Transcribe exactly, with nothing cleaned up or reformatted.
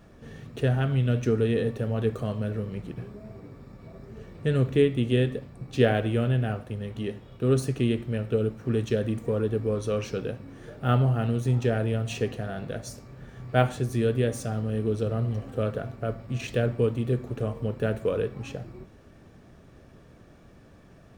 که همینا جلوی اعتماد کامل رو میگیره. یه نکته دیگه جریان نقدینگیه. درسته که یک مقدار پول جدید وارد بازار شده، اما هنوز این جریان شکننده است. بخش زیادی از سرمایه گذاران محتاطن و بیشتر با دید کوتاه مدت وارد میشن.